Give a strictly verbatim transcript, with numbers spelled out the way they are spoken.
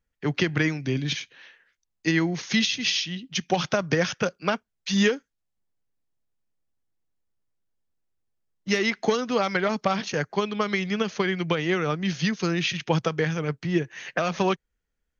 Eu quebrei um deles. Eu fiz xixi de porta aberta na pia. E aí, quando a melhor parte é, quando uma menina foi ali no banheiro, ela me viu fazendo xixi de porta aberta na pia, ela falou